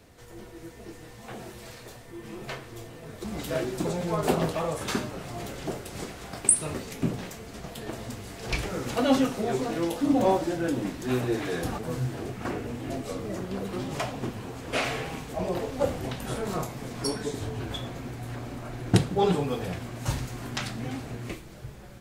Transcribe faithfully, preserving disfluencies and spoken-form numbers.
화장실 보호소 큰 거. 어, 대장님. 네네네. 어느 정도네요?